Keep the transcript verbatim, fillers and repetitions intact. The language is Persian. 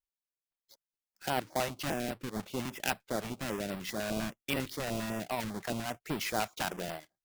حرفایی که تو روی هیچ ابزاری پیدا نمیشه اینه که آمریکا پیشرفت کرده.